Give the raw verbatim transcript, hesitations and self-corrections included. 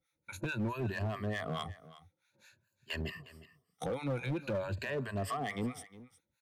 fed måde, det her med at jamen, jamen, prøve noget nyt og skabe en erfaring inden